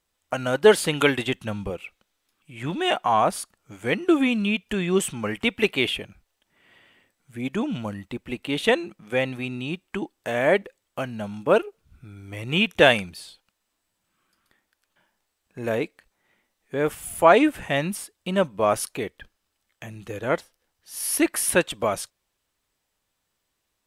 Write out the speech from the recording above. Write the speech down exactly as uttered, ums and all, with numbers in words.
another single digit number. You may ask, when do we need to use multiplication? We do multiplication when we need to add a number many times. Like, you have five hens in a basket and there are six such baskets.